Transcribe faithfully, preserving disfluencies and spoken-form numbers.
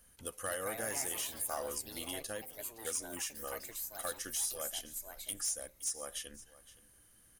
The prioritization follows media type, resolution mode, cartridge selection, ink set selection,